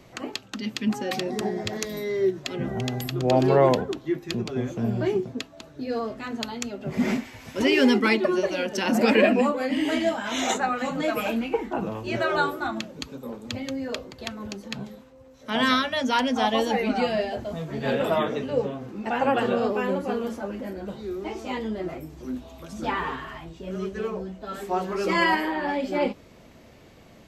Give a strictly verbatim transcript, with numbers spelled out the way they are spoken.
difference है warmer यो कान्छालाई नि एउटा अझै यो न ब्राइट हुन्छ तर चार्ज गरेर हो भने मैले हाम्रो नै भ्याइन के यो त आउन न फेरि यो क्यामेरा छ हैन आउन जान जाने त भिडियो हो त लु पालो पालो पालो पालो सबै जना ल सानोले लाइन स्या स्या स्या